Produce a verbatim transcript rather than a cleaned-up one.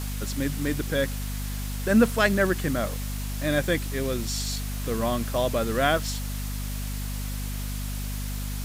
That's made made the pick. Then the flag never came out, and I think it was the wrong call by the refs.